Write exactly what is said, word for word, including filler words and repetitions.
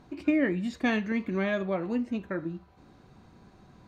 Look here, you're just kind of drinking right out of the water. What do you think, Herbie?